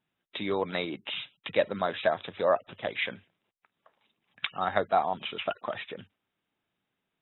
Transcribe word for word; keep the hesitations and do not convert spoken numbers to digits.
to your needs to get the most out of your application. I hope that answers that question.